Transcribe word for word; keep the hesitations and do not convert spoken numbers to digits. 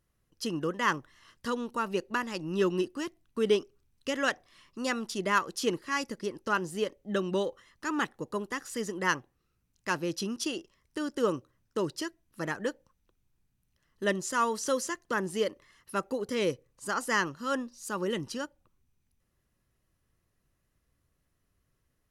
chỉnh đốn Đảng thông qua việc ban hành nhiều nghị quyết, quy định, kết luận nhằm chỉ đạo triển khai thực hiện toàn diện, đồng bộ các mặt của công tác xây dựng Đảng, cả về chính trị, tư tưởng, tổ chức và đạo đức. Lần sau sâu sắc toàn diện và cụ thể, rõ ràng hơn so với lần trước.